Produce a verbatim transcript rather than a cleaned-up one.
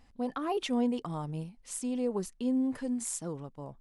When I joined the army, Celia was inconsolable.